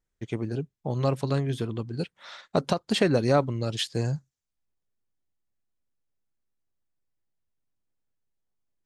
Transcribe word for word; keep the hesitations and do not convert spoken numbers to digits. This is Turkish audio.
çekebilirim. Onlar falan güzel olabilir. Ha, tatlı şeyler ya bunlar işte ya.